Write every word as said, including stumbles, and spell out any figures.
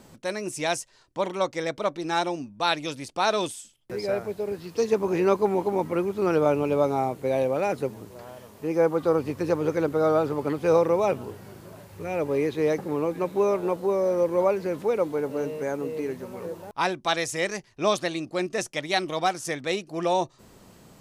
Tenencias, por lo que le propinaron varios disparos. Tiene que haber puesto resistencia porque si no, como, como por el gusto no le, van, no le van a pegar el balazo. Pues. Tiene que haber puesto resistencia por eso que le han pegado el balazo porque no se dejó robar. Pues. Claro, pues eso ya como no, no pudo, no pudo robar y se fueron, pues le pueden pegar un tiro. Al parecer, los delincuentes querían robarse el vehículo